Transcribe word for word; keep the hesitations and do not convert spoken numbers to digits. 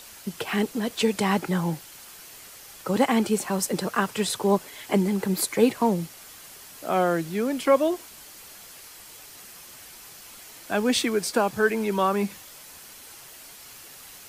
You can't let your dad know. Go to Auntie's house until after school and then come straight home. Are you in trouble? I wish he would stop hurting you, Mommy.